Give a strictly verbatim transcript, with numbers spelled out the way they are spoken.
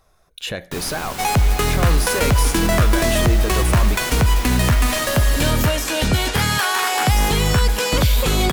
Check this out. Charles the Sixth, eventually the Dauphin became